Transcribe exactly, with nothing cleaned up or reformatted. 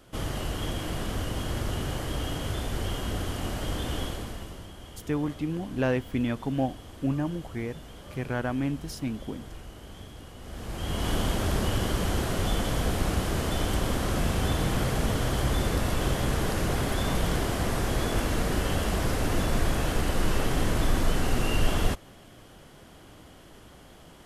Este último la definió como una mujer que raramente se encuentra.